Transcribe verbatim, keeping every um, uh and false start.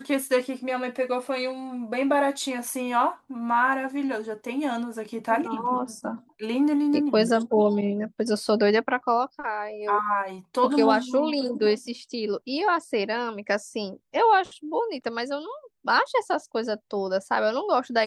que esse daqui que minha mãe pegou foi um bem baratinho assim, ó. Maravilhoso. Já tem anos aqui, tá lindo. Nossa, Lindo, lindo, que lindo. coisa boa, menina. Pois eu sou doida pra colocar. Eu, Ai, todo porque eu acho mundo. lindo esse estilo. E a cerâmica, assim, eu acho bonita, mas eu não acho essas coisas todas, sabe? Eu não gosto da